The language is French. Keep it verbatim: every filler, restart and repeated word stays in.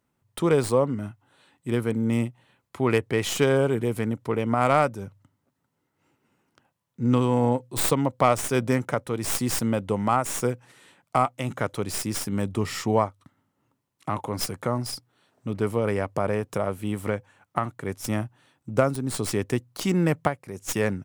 tous les hommes. Il est venu pour les pécheurs, il est venu pour les malades. Nous sommes passés d'un catholicisme de masse à un catholicisme de choix. En conséquence, nous devons réapparaître à vivre en chrétien dans une société qui n'est pas chrétienne.